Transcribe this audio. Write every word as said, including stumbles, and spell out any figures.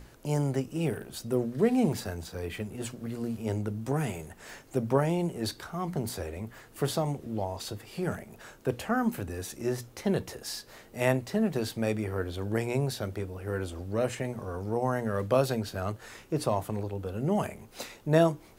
in the ears. The ringing sensation is really in the brain. The brain is compensating for some loss of hearing. The term for this is tinnitus, and tinnitus may be heard as a ringing. Some people hear it as a rushing or a roaring or a buzzing sound. It's often a little bit annoying. Now,